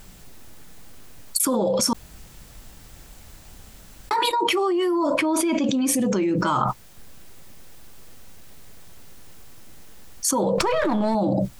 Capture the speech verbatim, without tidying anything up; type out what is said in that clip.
そう、そう。波の共有を強制的にするというか、そう。というのも、